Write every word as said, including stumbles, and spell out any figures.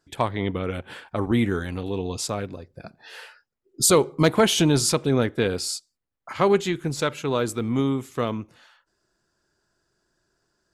talking about a, a reader in a little aside like that. So my question is something like this. How would you conceptualize the move from